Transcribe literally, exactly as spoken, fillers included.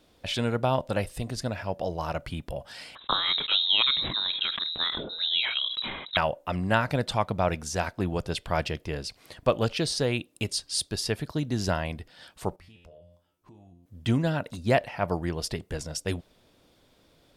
passionate about that I think is going to help a lot of people. Now, I'm not going to talk about exactly what this project is, but let's just say it's specifically designed for people who do not yet have a real estate business. They